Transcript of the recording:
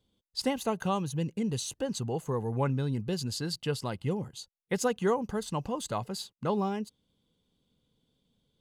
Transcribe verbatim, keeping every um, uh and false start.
Stamps dot com has been indispensable for over one million businesses just like yours. It's like your own personal post office. No lines,